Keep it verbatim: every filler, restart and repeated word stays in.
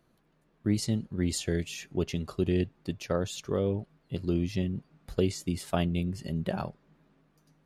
Recent research, which included the Jastrow illusion, placed these findings in doubt.